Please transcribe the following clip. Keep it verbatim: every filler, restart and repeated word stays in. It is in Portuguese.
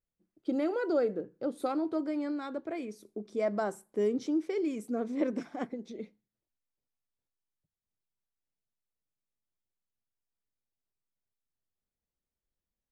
Que nem uma doida. Eu só não tô ganhando nada para isso, o que é bastante infeliz, na verdade.